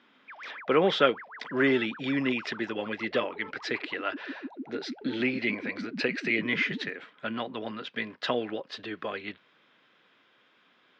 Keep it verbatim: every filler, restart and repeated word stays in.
But also, really, you need to be the one with your dog in particular that's leading things, that takes the initiative, and not the one that's been told what to do by your